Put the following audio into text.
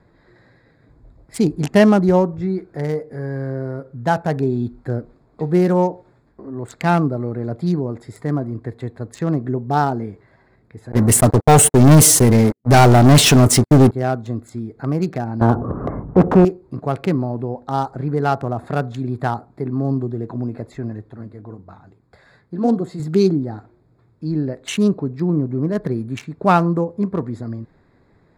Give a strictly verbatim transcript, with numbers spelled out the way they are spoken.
Sì, il tema di oggi è eh, Datagate, ovvero lo scandalo relativo al sistema di intercettazione globale che sarebbe stato posto in essere dalla National Security Agency americana e che in qualche modo ha rivelato la fragilità del mondo delle comunicazioni elettroniche globali. Il mondo si sveglia il cinque giugno duemilatredici quando improvvisamente